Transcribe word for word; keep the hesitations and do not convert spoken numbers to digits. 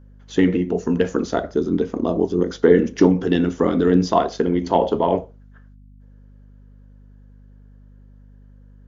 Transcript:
seeing people from different sectors and different levels of experience jumping in and throwing their insights in, and we talked about